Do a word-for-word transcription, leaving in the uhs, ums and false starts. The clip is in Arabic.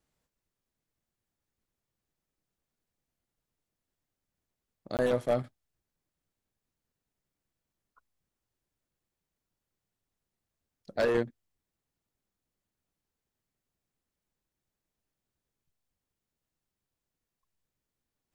ايوه فاهم. ايوه.